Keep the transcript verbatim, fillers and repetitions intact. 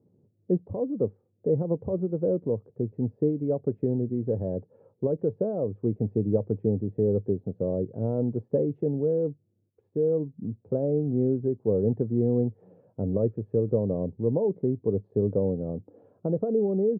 is positive. They have a positive outlook. They can see the opportunities ahead. Like ourselves, we can see the opportunities here at Business Eye, and the station, we're still playing music, we're interviewing, and life is still going on remotely, but it's still going on. And if anyone is